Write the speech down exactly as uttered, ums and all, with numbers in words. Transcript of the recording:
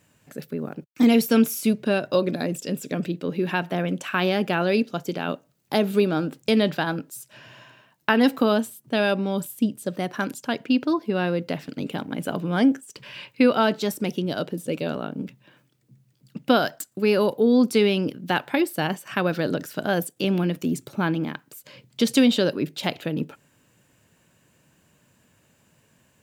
if we want. I know some super organized Instagram people who have their entire gallery plotted out every month in advance. And of course, there are more seats of their pants type people, who I would definitely count myself amongst, who are just making it up as they go along. But we are all doing that process, however it looks for us, in one of these planning apps, just to ensure that we've checked for any